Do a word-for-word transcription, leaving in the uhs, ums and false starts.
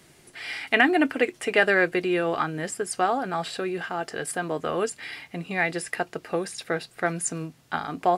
And I'm going to put together a video on this as well, and I'll show you how to assemble those. And here I just cut the posts for, from some um, ball